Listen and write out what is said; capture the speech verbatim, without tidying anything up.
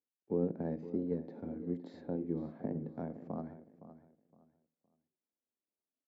When I see it reach your hand, I find